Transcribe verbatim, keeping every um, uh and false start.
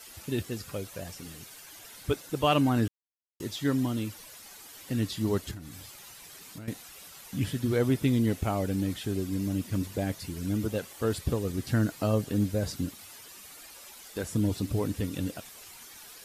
It is quite fascinating. But the bottom line is, it's your money and it's your terms, right? You should do everything in your power to make sure that your money comes back to you. Remember that first pillar, return of investment. That's the most important thing. And